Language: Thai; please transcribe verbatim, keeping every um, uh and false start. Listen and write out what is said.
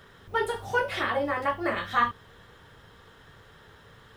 มันจะค้นหาอะไรนานนักหนาคะ